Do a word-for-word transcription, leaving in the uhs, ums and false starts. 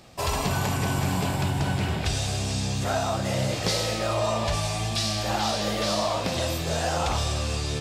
Drowning in your, drowning in your despair.